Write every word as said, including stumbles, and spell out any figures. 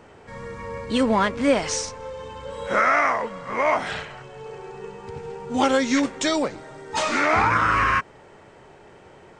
You want this. Oh, boy. What are you doing?